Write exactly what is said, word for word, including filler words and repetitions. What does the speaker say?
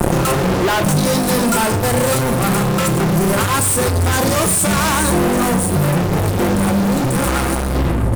la tiene el mal de Roma, hace cariosa,